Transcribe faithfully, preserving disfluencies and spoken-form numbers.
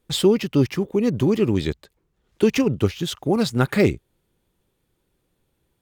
مےٚ سوٗنٛچ تُہۍ چھِو کُنہِ دوٗرِ روٗزِتھ ، تُہۍ چھِو دٔچھنِس کوٗنس نكھے ۔